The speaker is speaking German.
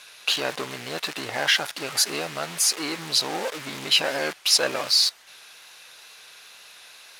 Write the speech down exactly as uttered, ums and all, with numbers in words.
Pia dominierte die Herrschaft ihres Ehemanns ebenso wie Michael Psellos.